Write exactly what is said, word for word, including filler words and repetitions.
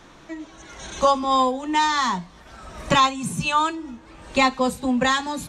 Como una tradición que acostumbramos